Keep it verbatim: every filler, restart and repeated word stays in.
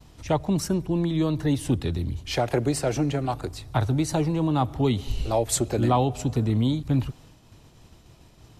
Și acum sunt un milion trei sute de mii. Și ar trebui să ajungem la câți? Ar trebui să ajungem înapoi la opt sute de mii, la opt sute de mii pentru